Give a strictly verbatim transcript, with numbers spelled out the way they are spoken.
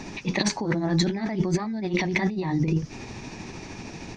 e trascorrono la giornata riposando nelle cavità degli alberi.